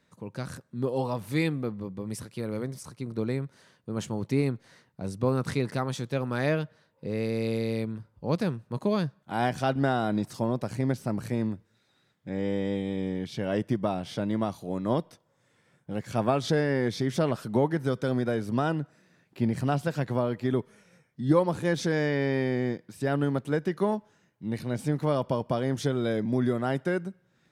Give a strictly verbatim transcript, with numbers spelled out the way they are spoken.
כל כך מעורבים במשחקים האלה, באמת משחקים גדולים ומשמעותיים, אז בואו נתחיל כמה שיותר מהר. רותם, מה קורה? היה אחד מהניצחונות הכי משמחים שראיתי בשנים האחרונות, רק חבל שאי אפשר לחגוג את זה יותר מדי זמן, כי נכנס לך כבר כאילו, יום אחרי שסיימנו עם אתלטיקו, נכנסים כבר הפרפרים של מול יונייטד,